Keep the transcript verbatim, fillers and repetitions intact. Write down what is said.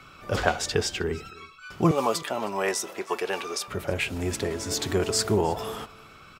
a past history. One of the most common ways that people get into this profession these days is to go to school.